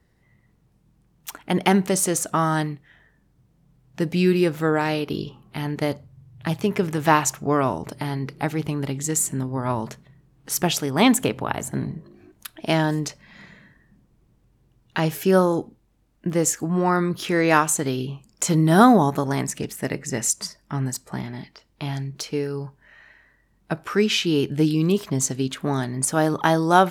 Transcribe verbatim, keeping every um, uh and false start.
an emphasis on the beauty of variety, and that I think of the vast world and everything that exists in the world, especially landscape-wise, and and I feel this warm curiosity to know all the landscapes that exist on this planet and to appreciate the uniqueness of each one. And so I, I love